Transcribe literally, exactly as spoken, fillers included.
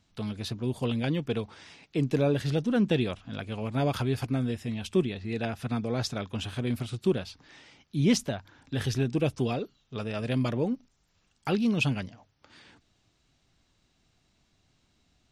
en el que se produjo el engaño, pero entre la legislatura anterior, en la que gobernaba Javier Fernández en Asturias y era Fernando Lastra el consejero de Infraestructuras, y esta legislatura actual, la de Adrián Barbón, alguien nos ha engañado.